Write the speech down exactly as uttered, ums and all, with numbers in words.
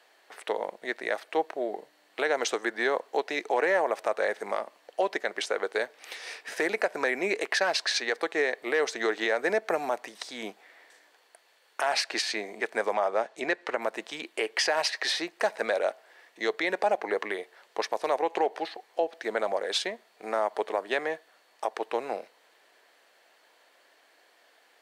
αυτό, γιατί αυτό που λέγαμε στο βίντεο, ότι ωραία όλα αυτά τα έθιμα, ό,τι και αν πιστεύετε, θέλει καθημερινή εξάσκηση. Γι' αυτό και λέω στη Γεωργία, δεν είναι πραγματική άσκηση για την εβδομάδα, είναι πραγματική εξάσκηση κάθε μέρα, η οποία είναι πάρα πολύ απλή. Προσπαθώ να βρω τρόπους, ό,τι εμένα μου αρέσει, να αποτραβιέμαι από το νου.